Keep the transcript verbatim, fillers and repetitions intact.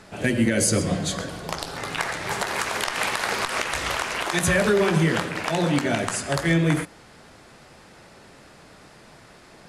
Thank you guys so much. And to everyone here, all of you guys, our family.